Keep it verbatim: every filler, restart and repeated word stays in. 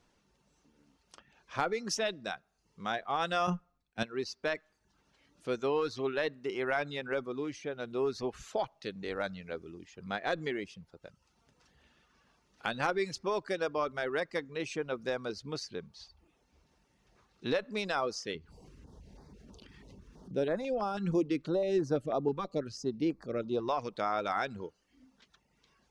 Having said that, my honor and respect for those who led the Iranian Revolution and those who fought in the Iranian Revolution, my admiration for them. And having spoken about my recognition of them as Muslims, let me now say that anyone who declares of Abu Bakr Siddiq radiallahu ta'ala anhu